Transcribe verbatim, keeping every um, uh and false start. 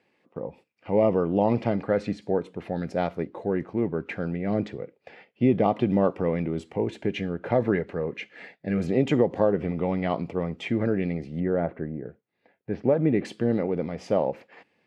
pro. However, longtime Cressey Sports performance athlete Corey Kluber turned me on to it. He adopted MartPro into his post-pitching recovery approach, and it was an integral part of him going out and throwing two hundred innings year after year. This led me to experiment with it myself,